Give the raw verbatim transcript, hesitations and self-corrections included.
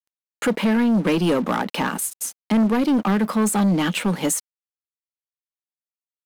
preparing radio broadcasts, and writing articles on natural history.